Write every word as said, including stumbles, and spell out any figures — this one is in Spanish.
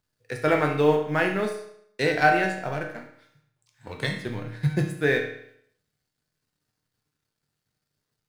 Esta la mandó Mainos E. Arias Abarca. Ok. Sí, bueno. Este...